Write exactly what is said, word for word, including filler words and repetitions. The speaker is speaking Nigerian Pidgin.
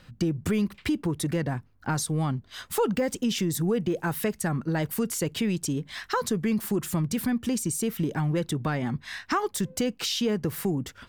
dey bring people together as one. Food get issues wey dey affect am, like food security, how to bring food from different places safely and where to buy am, how to take share the food,